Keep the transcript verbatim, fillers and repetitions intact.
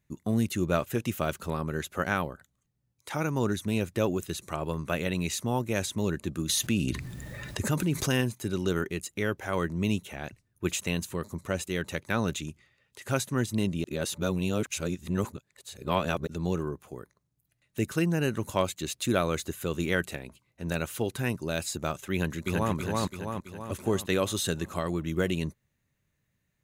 only to about fifty-five kilometers per hour. Tata Motors may have dealt with this problem by adding a small gas motor to boost speed. The company plans to deliver its air-powered MiniCat, which stands for Compressed Air Technology, to customers in India, the Motor Report. They claim that it'll cost just two dollars to fill the air tank, and that a full tank lasts about three hundred kilometers. Of course, they also said the car would be ready in